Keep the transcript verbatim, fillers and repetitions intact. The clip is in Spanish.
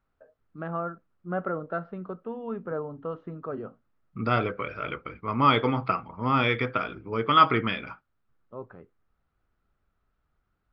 Mejor me preguntas cinco tú y pregunto cinco yo. Dale pues, dale pues. Vamos a ver cómo estamos. Vamos a ver qué tal. Voy con la primera. Ok.